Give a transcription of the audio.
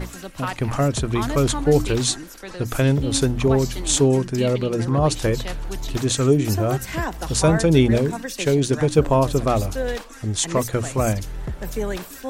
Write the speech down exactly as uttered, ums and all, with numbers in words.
At comparatively close quarters, the pennant of Saint George soared to the Arabella's masthead to disillusion her. The Santo Nino chose the bitter part of valour and struck her flag.